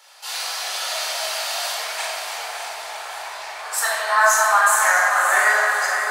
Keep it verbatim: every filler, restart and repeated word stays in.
So you have some on Sarah.